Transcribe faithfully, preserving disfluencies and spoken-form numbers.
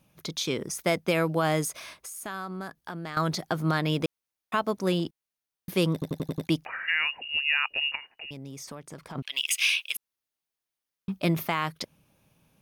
to choose, that there was some amount of money that probably giving in these sorts of companies. In fact,